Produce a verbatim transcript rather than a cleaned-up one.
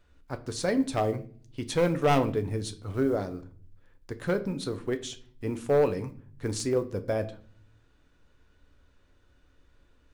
At the same time, he turned round in his ruelle, the curtains of which, in falling, concealed the bed.